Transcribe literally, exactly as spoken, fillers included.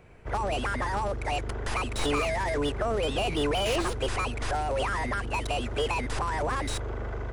Going on a road trip, but where are we going anyways? Besides, so we are not getting beaten for once.